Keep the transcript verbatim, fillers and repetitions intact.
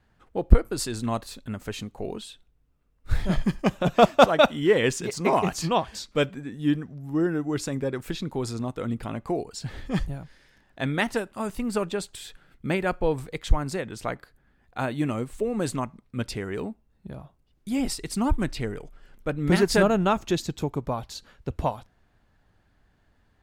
Well, purpose is not an efficient cause. Yeah. It's like, yes, it's not. It's not. But you, we're, we're saying that efficient cause is not the only kind of cause. Yeah. And matter, oh, things are just made up of X, Y, and Z. It's like, uh, you know, form is not material. Yeah. Yes, it's not material. But because matter, it's not enough just to talk about the part.